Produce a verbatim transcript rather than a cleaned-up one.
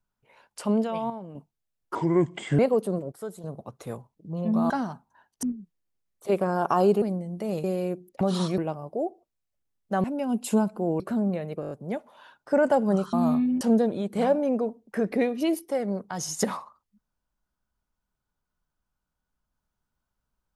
네. 점점 그럴 기회가 좀 없어지는 것 같아요. 음. 뭔가 음. 제가 아이를 있는데 이제 나머지는 유치원 올라가고 남 한 명은 중학교 육 학년이거든요. 그러다 보니까 음. 점점 이 네. 대한민국 그 교육 시스템 아시죠?